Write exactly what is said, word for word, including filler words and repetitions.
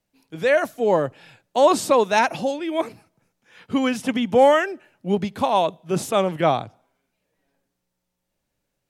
Therefore, also that Holy One who is to be born will be called the Son of God.